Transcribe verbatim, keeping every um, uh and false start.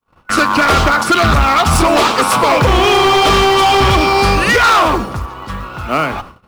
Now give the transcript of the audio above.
To get back to the house so I can smoke. Ooh, yo! All right.